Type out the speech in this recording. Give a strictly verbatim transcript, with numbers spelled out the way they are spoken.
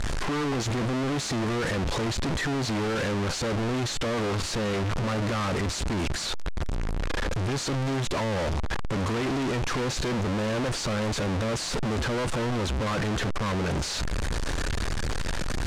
Phil was given the receiver and placed it to his ear and was suddenly startled, saying, "My God, it speaks." This amused all, but greatly interested the man of science, and thus the telephone was brought into prominence.